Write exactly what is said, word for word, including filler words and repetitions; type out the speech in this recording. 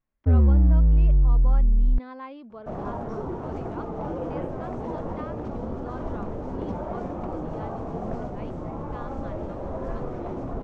प्रबन्धकले अब निनालाई बर्खास्त गरेर त्यसका सट्टा त्यो दल र उनी अरूको रियालिटी सोलाई काममा लगाउँछन्।